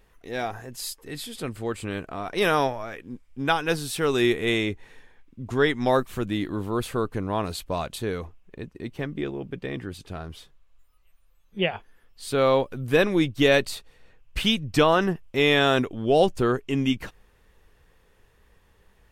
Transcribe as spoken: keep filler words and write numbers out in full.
Yeah, it's it's just unfortunate. Uh, you know, not necessarily a great mark for the reverse Hurricane Rana spot, too. It it can be a little bit dangerous at times. Yeah. So then we get Pete Dunne and Walter in the